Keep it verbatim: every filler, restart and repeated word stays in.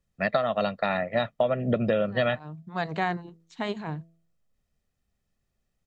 แม้ตอนออกกำลังกายใช่ไหมเพราะมันเดิมใช่ๆใช่ไหมเหมือนกันใช่ค่ะ